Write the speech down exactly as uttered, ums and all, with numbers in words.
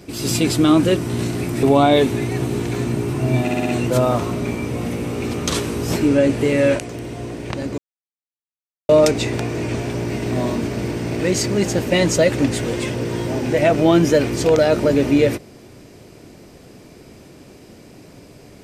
sixty-six mounted, the wired, and uh, see right there, that goes um, basically it's a fan cycling switch. Um, they have ones that sort of act like a V F